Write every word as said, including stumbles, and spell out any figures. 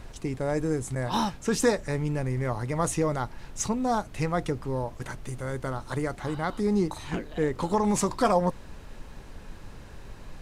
来ていただいてですね、そして、えー、みんなの夢を励ますようなそんなテーマ曲を歌っていただいたらありがたいなというふうに、えー、心の底から思って